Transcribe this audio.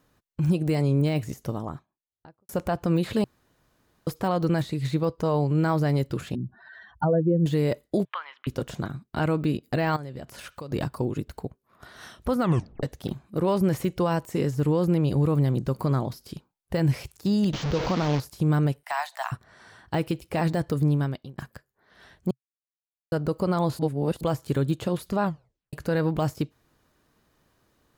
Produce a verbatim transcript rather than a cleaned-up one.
nikdy ani neexistovala. Ako sa táto myšlienka dostala do našich životov, naozaj netuším. Ale viem, že je úplne zbytočná a robí reálne viac škody ako užitku. Poznám všetky rôzne situácie s rôznymi úrovňami dokonalosti. Ten chtíč dokonalosti máme každá, aj keď každá to vnímame inak. Niektoré dokonalosť v oblasti rodičovstva, niektoré v oblasti